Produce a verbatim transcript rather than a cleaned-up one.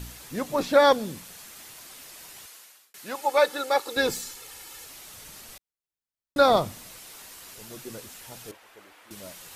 يبقوا شام، يبقوا بيت المقدس. ومدن إسحاق